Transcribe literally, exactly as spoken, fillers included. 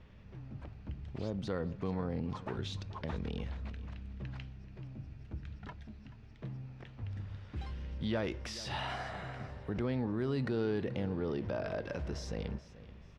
Webs are a boomerang's worst enemy. Yikes. We're doing really good and really bad at the same